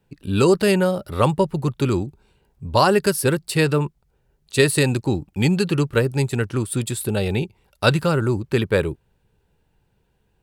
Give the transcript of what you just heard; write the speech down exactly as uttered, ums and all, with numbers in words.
లోతైన రంపపు గుర్తులు బాలిక శిరచ్ఛేదం చేసేందుకు నిందితుడు ప్రయత్నించినట్లు సూచిస్తున్నాయని అధికారులు తెలిపారు.